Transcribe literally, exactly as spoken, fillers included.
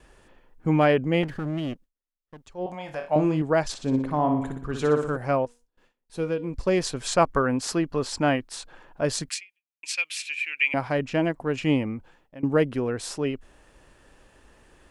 whom I had made her meet, had told me that only rest and calm could preserve her health, so that in place of supper and sleepless nights, I succeeded in substituting a hygienic regime and regular sleep.